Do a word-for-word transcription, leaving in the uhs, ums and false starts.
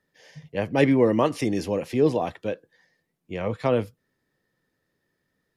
you know, maybe we're a month in is what it feels like, but, you know, we're kind of